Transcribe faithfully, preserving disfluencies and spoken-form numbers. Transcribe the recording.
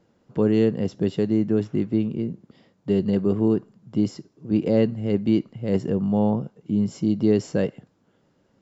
Singaporean especially those living in the neighbourhood this weekend habit has a more insidious side